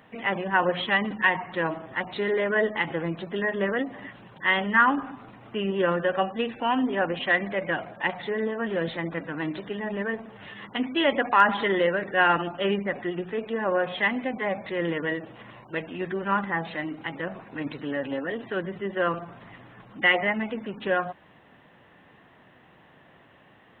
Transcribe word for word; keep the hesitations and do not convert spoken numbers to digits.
as you have a shunt at uh, atrial level, at the ventricular level, and now the, uh, the complete form, you have a shunt at the atrial level, you have a shunt at the ventricular level, and see at the partial level, um, aortic septal defect, you have a shunt at the atrial level, but you do not have shunt at the ventricular level. So this is a diagrammatic picture of